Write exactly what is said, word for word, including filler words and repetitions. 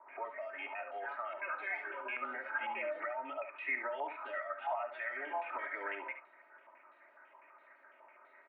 forebody at all times. In the realm of chi rolls, there are five variants. We're going